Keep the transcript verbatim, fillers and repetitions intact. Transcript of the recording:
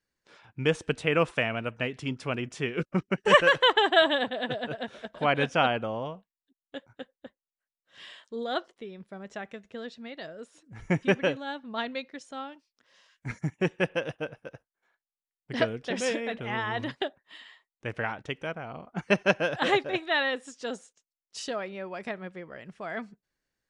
Miss Potato Famine of nineteen twenty-two. Quite a title. Love theme from Attack of the Killer Tomatoes. Puberty love, Mind Maker song. The Killer There's Tomato. An ad. They forgot to take that out. I think that it's just showing you what kind of movie we're in for.